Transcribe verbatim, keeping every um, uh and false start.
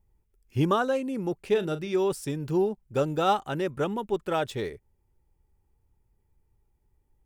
હિમાલયની મુખ્ય નદીઓ સિંધુ, ગંગા અને બ્રહ્મપુત્રા છે.